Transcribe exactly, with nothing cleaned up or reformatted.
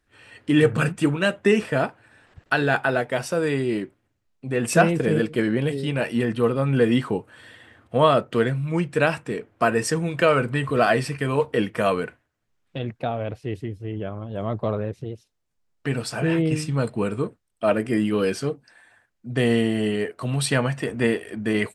y le Ujú. partió una teja a la, a la casa de, del Sí, sastre, del sí, que vivía en la sí. esquina, y el Jordan le dijo, Joda, tú eres muy traste, pareces un cavernícola. Ahí se quedó el caber. El cover, sí, sí, sí, ya, me- ya me acordé, sí. Pero ¿sabes a qué sí Sí. me acuerdo? Ahora que digo eso, de, ¿cómo se llama este? De, de